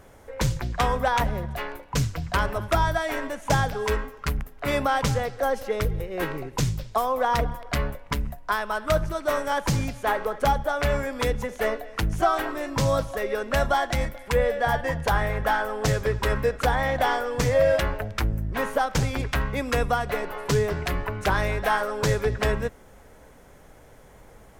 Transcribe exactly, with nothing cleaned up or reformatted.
Alright, and the father in the saloon, he might take a shave. Alright, I'm a road so down a seaside, go talk to Mary mate, she say, son, me know, say you never did pray that the tidal wave, it name the tidal wave. Mister P, him never get afraid, tidal wave, it name the